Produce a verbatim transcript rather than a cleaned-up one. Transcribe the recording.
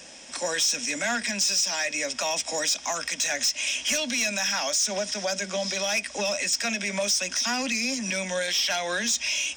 course of the American Society of Golf Course Architects. He'll be in the house. So what the weather going to be like? Well, it's going to be mostly cloudy, numerous showers